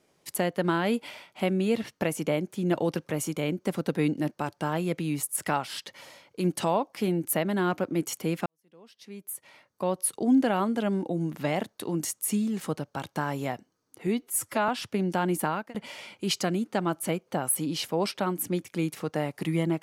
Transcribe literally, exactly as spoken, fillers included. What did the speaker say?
fünfzehnten Mai haben wir Präsidentinnen oder Präsidenten der Bündner Parteien bei uns zu Gast. Im Talk in Zusammenarbeit mit T V Südostschweiz geht es unter anderem um Wert und Ziel der Parteien. Heute zu Gast beim Dani Sager ist Anita Mazzetta. Sie ist Vorstandsmitglied der Grünen